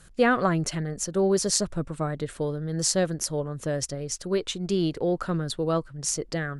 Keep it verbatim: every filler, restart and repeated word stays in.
The outlying tenants had always a supper provided for them in the servants' hall on Thursdays, to which, indeed, all comers were welcome to sit down.